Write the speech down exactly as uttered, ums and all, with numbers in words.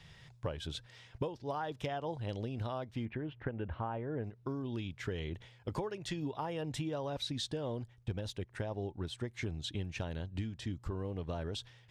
prices. Both live cattle and lean hog futures trended higher in early trade. According to I N T L F C Stone, domestic travel restrictions in China due to coronavirus